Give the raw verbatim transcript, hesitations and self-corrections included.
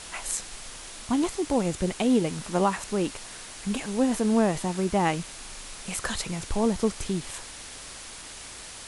Yes. My little boy has been ailing for the last week, and gets worse and worse every day. He is cutting his poor little teeth.